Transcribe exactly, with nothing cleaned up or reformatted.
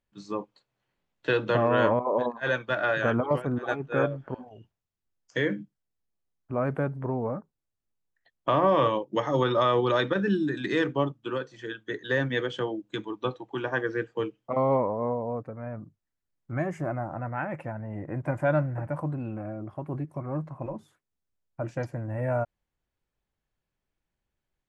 بالظبط. اه تقدر اه اه. بالقلم بقى، ده يعني اللي هو موضوع في القلم ده. الايباد برو. ايه. الايباد برو اه. اه وح- وال- آه، والايباد ال- الاير برضه دلوقتي شا- باقلام يا باشا، وكيبوردات وكل حاجه زي الفل. اه اه اه تمام. ماشي، انا انا معاك. يعني انت فعلا هتاخد ال- الخطوة دي، قررت خلاص؟ هل شايف ان هي